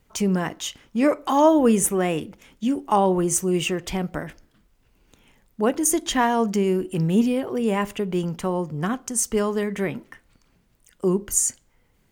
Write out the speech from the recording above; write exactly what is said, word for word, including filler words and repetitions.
too much. You're always late. You always lose your temper. What does a child do immediately after being told not to spill their drink? Oops.